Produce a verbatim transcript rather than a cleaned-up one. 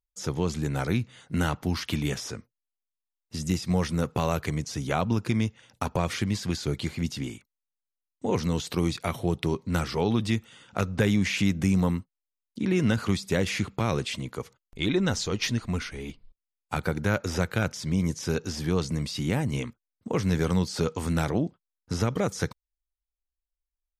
возле норы на опушке леса. Здесь можно полакомиться яблоками, опавшими с высоких ветвей. Можно устроить охоту на желуди, отдающие дымом, или на хрустящих палочников, или на сочных мышей. А когда закат сменится звездным сиянием, можно вернуться в нору, забраться